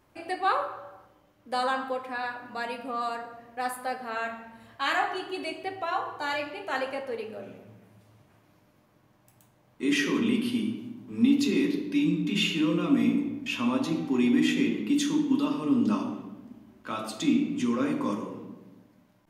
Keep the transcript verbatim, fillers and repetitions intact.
দেখতে পাও দালান কোঠা, বাড়িঘর, রাস্তাঘাট, আরো কি কি দেখতে পাও তার একটি তালিকা তৈরি করবে। এসো লিখি নিচের তিনটি শিরোনামে সামাজিক পরিবেশের কিছু উদাহরণ দাও। কাজটি জোড়ায় করো।